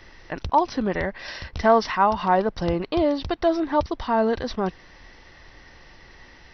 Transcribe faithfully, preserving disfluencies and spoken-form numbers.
An altimeter tells how high the plane is, but doesn't help the pilot as much.